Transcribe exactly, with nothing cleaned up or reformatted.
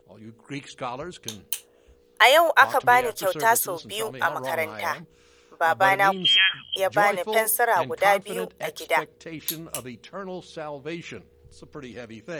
A yau aka bani kyauta sau biyu a makaranta. Babana ya bani fensira guda biyu a gida.